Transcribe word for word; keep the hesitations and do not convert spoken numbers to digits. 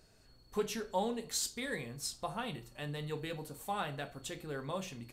Put your own experience behind it, and then you'll be able to find that particular emotion.